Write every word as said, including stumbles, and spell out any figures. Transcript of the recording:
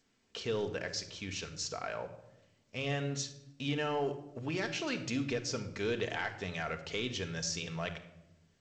kill the execution style. And, you know, we actually do get some good acting out of Cage in this scene. Like,